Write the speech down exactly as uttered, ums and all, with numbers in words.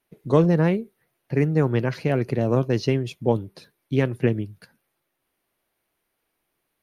GoldenEye rinde homenaje al creador de James Bond, Ian Fleming.